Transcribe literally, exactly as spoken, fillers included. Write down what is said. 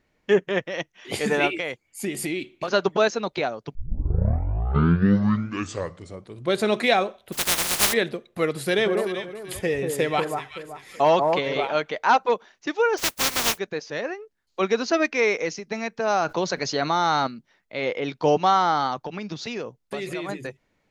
Que te Sí, noquee. sí, sí. O sea, tú puedes ser noqueado. Tú... Exacto, exacto. Puedes ser noqueado, tú estás abierto, pero tu cerebro se, se va. Ok, ok. Ah, pues, si fuera eso, pues mejor que te ceden. Porque tú sabes que existen estas cosas que se llama eh, el coma, coma inducido, Sí, sí, sí, básicamente. sí.